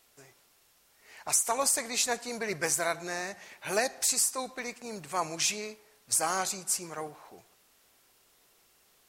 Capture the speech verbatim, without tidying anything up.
A stalo se, když nad tím byli bezradné, hle, přistoupili k ním dva muži v zářícím rouchu.